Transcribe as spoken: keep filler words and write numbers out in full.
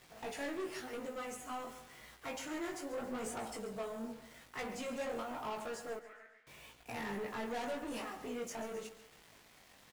I try to be kind to myself. I try not to work myself to the bone. I do get a lot of offers for work, and I'd rather be happy to tell you the truth.